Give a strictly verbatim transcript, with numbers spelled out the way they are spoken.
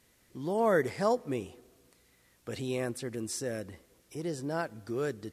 "Lord, help me." But he answered and said, "It is not good to